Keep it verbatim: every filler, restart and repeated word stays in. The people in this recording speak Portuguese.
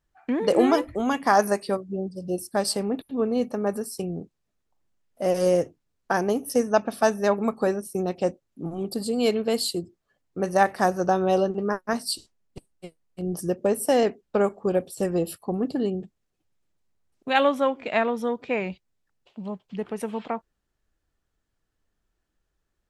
De- Uma, Uhum. uma casa que eu vi um dia desse que eu achei muito bonita, mas assim, é, ah, nem sei se dá para fazer alguma coisa assim, né? Que é muito dinheiro investido. Mas é a casa da Melanie Martins. Depois você procura para você ver, ficou muito lindo. Ela usou, o quê? Ela usou o quê? Vou- depois eu vou procurar.